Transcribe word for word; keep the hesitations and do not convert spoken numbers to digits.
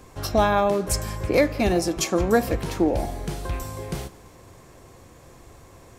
clouds. The air can is a terrific tool.